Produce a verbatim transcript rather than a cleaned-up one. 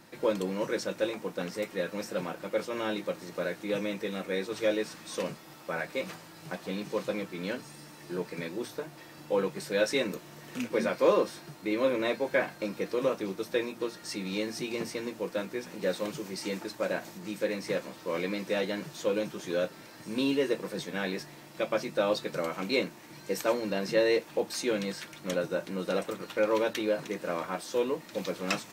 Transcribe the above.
Cuando uno resalta la importancia de crear nuestra marca personal y participar activamente en las redes sociales son ¿para qué? ¿A quién le importa mi opinión? ¿Lo que me gusta? ¿O lo que estoy haciendo? Pues a todos. Vivimos en una época en que todos los atributos técnicos, si bien siguen siendo importantes, ya son suficientes para diferenciarnos. Probablemente hayan solo en tu ciudad miles de profesionales capacitados que trabajan bien. Esta abundancia de opciones nos, las da, nos da la prerrogativa de trabajar solo con personas